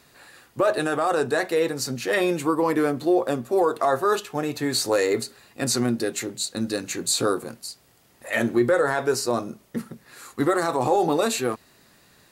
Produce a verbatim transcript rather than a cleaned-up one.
But in about a decade and some change, we're going to import our first twenty-two slaves and some indentured, indentured servants. And we better have this on, we better have a whole militia.